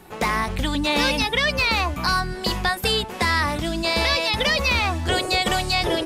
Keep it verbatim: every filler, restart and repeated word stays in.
Gruñe, gruñe, gruñe. Oh, mi pancita gruñe. Gruñe, gruñe. Gruñe, gruñe, gruñe.